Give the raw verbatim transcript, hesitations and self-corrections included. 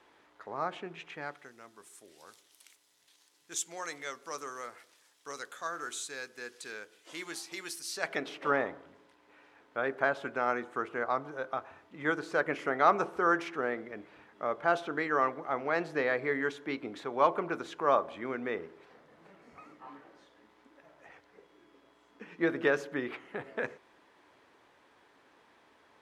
Colossians chapter number four. This morning, uh, Brother uh, Brother Carter said that uh, he was he was the second string, right? Pastor Donnie's first string. I'm, uh, you're the second string. I'm the third string. And uh, Pastor Meter, on, on Wednesday, I hear you're speaking. So welcome to the Scrubs, you and me. You're the guest speaker.